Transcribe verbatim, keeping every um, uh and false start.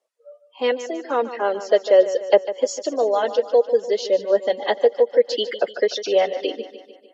Hampson compounds such as epistemological position with an ethical critique of Christianity.